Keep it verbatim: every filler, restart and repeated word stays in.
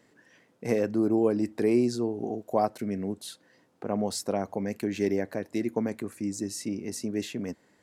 é, durou ali três ou, ou quatro minutos para mostrar como é que eu gerei a carteira e como é que eu fiz esse, esse investimento.